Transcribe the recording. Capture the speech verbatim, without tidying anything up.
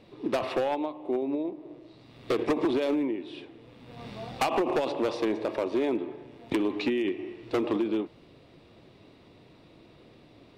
da forma como é, propuseram no início. A proposta que o Bacen está fazendo, pelo que tanto o líder